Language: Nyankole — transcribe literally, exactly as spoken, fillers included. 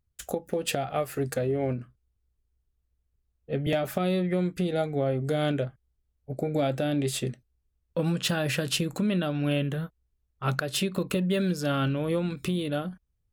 Ekikopo kya Africa yoona. Ebyafaayo by'omupiira gwa Uganda oku gwatandikire omu kyasha ky'ikumi na mwenda akakiiko k'ebyemizaano y'omupiira